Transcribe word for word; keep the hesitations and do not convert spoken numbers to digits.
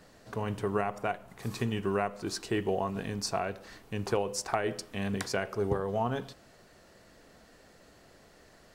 Going to wrap that, continue to wrap this cable on the inside until it's tight and exactly where I want it.